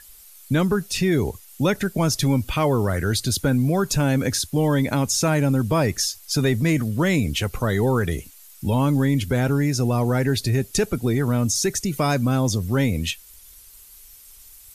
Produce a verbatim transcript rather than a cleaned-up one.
Number two, Lectric wants to empower riders to spend more time exploring outside on their bikes, so they've made range a priority. Long-range batteries allow riders to hit typically around sixty-five miles of range,